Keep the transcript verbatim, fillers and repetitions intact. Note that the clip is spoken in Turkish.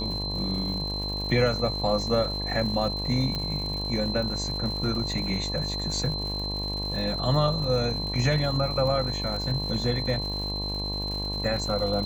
biraz da fazla hem maddi yönden de sıkıntılı geçti açıkçası. Ama güzel yanları da vardı şahsen. Özellikle ders aralarında